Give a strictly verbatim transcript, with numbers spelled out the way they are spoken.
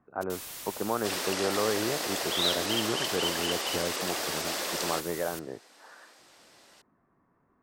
a los Pokémones, pues yo lo veía y pues uno era niño, pero uno ya quedaba como que un poquito más de grande.